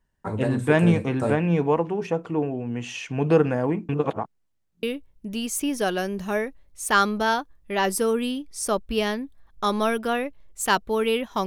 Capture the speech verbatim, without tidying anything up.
عجباني الفكرة البانيو دي. طيب. البانيو برضو شكله مش مودرن أوي. ডিচি জলন্ধৰ, সাম্বা, ৰাজৌৰি, ছপিয়ান, অমৰগড়, সাপোড়েৰ